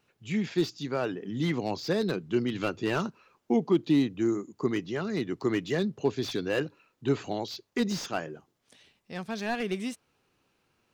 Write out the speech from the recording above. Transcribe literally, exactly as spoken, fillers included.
du festival Livre en scène deux mille vingt et un, aux côtés de comédiens et de comédiennes professionnels de France et d'Israël. Et enfin, Gérard, il existe